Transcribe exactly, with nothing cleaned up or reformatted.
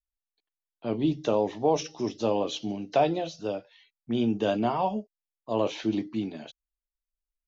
Habita els boscos de les muntanyes de Mindanao a les Filipines.